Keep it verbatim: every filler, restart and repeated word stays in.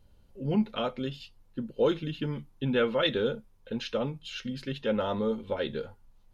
Mundartlich Gebräuchlichem „in der Weide“ entstand schließlich der Name Weide.